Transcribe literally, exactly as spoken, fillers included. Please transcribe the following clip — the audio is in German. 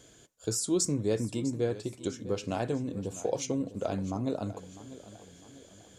Ressourcen werden gegenwärtig durch Überschneidungen in der Forschung und einen Mangel an